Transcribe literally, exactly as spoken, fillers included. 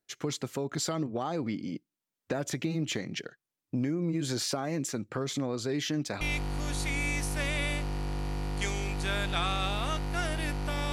which puts the focus on why we eat. That's a game changer. Noom uses science and personalization to help.